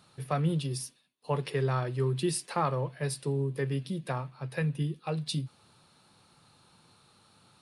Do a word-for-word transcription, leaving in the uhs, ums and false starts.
famiĝis, por ke la juĝistaro estu devigita atendi al ĝi.